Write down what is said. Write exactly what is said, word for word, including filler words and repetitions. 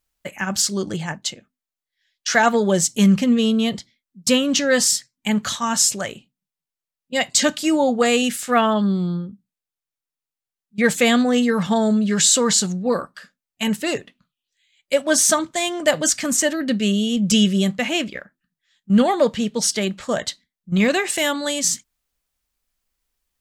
They absolutely had to. Travel was inconvenient, dangerous, and costly. You know, it took you away from your family, your home, your source of work, and food. It was something that was considered to be deviant behavior. Normal people stayed put, near their families